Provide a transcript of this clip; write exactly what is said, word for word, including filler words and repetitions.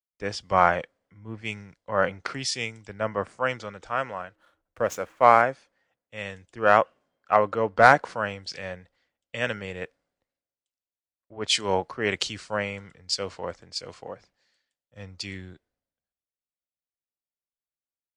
this by moving or increasing the number of frames on the timeline. Press F five, and throughout I will go back frames and animate it, which will create a keyframe and so forth and so forth, and do